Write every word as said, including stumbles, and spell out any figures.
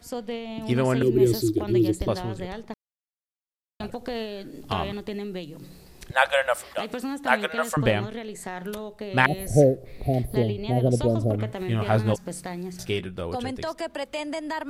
de unos seis meses cuando ya estén dadas de alta. Tiempo que todavía um, no tienen vello. Not good enough from Hay personas también que les podemos Bam. realizar lo que Matt es la línea de los ojos porque también you know, tienen no las pestañas. Comentó que pretenden dar